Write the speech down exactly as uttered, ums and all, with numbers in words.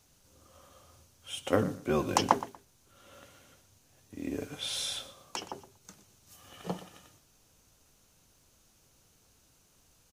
Start building. Yes.